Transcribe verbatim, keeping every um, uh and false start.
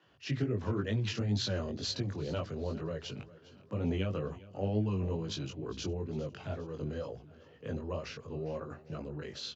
She could have heard any strange sound distinctly enough in one direction, but in the other, all low noises were absorbed in the patter of the mill and the rush of the water down the race.